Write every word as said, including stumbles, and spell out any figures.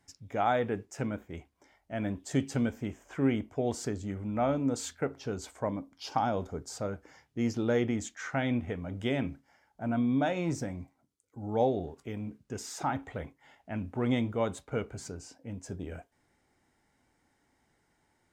guided Timothy. And in Second Timothy three, Paul says, you've known the scriptures from childhood. So these ladies trained him. Again, an amazing role in discipling and bringing God's purposes into the earth.